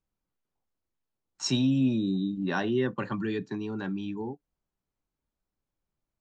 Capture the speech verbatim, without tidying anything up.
Sí, ahí, eh, por ejemplo, yo tenía un amigo